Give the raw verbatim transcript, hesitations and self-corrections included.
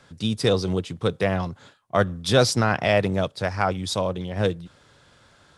details in what you put down are just not adding up to how you saw it in your head.